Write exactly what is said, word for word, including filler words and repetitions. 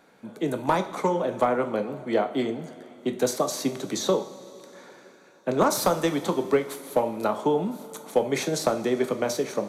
In the micro environment we are in, it does not seem to be so. And last Sunday, we took a break from Nahum for Mission Sunday with a message from